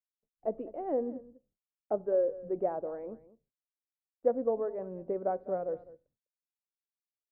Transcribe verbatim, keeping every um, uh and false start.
At the end of the, the gathering, Jeffrey Goldberg and David Axelrod are